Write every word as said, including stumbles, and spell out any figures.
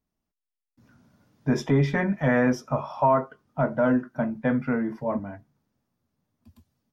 The station airs a hot adult contemporary format.